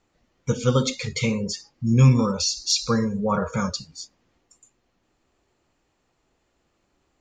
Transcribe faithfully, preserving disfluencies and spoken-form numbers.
The village contains numerous spring water fountains.